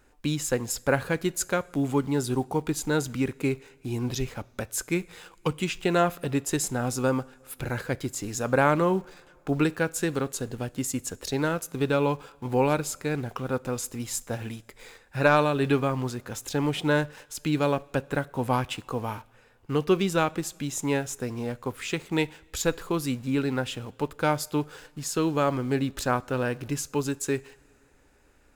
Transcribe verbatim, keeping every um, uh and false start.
Píseň z Prachaticka, původně z rukopisné sbírky Jindřicha Pecky, otištěná v edici s názvem V Prachaticích za bránou, publikaci v roce dva tisíce třináct vydalo volarské nakladatelství Stehlík. Hrála lidová muzika Střemošné, zpívala Petra Kováčiková. Notový zápis písně, stejně jako všechny předchozí díly našeho podcastu, jsou vám, milí přátelé, k dispozici